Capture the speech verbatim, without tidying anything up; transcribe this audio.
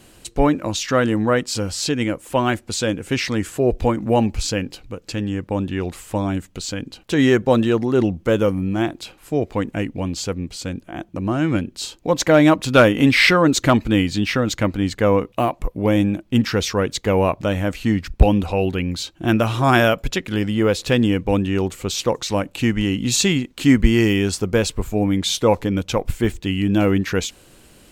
At this point, Australian rates are sitting at five percent, officially four point one percent, but ten-year bond yield five percent. Two-year bond yield a little better than that, four point eight one seven percent at the moment. What's going up today? Insurance companies. Insurance companies go up when interest rates go up. They have huge bond holdings, and the higher, particularly the U S ten-year bond yield for stocks like Q B E. You see Q B E as the best performing stock in the top fifty. You know interest